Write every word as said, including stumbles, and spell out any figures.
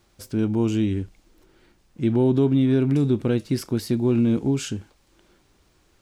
Царствие Божие, ибо удобнее верблюду пройти сквозь игольные уши,